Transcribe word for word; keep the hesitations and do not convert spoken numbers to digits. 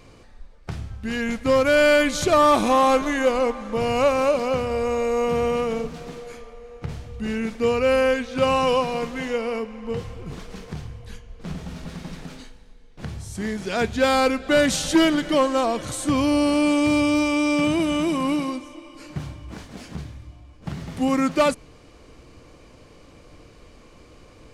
Bir done şahanıyım ben, bir done şahanıyım ben. Siz eğer beş yıl konaksız burada